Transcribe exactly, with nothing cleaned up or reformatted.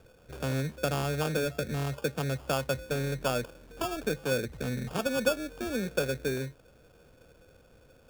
That are under the master on the staff at things like counter search and having a dozen student services.